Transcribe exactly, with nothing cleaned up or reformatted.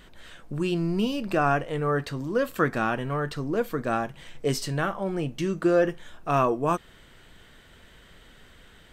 We need God in order to live for God. In order to live for God is to not only do good, uh, walk